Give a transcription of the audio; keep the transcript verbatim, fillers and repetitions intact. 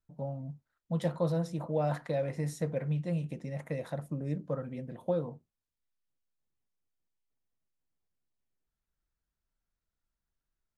con muchas cosas y jugadas que a veces se permiten y que tienes que dejar fluir por el bien del juego.